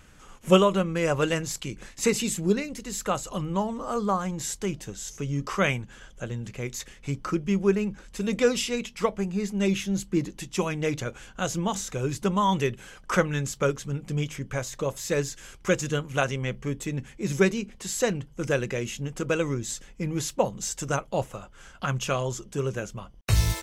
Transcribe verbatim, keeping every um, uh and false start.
Volodymyr Zelensky says he's willing to discuss a non-aligned status for Ukraine. That indicates he could be willing to negotiate dropping his nation's bid to join NATO, as Moscow's demanded. Kremlin spokesman Dmitry Peskov says President Vladimir Putin is ready to send the delegation to Belarus in response to that offer. I'm Charles de Ledesma.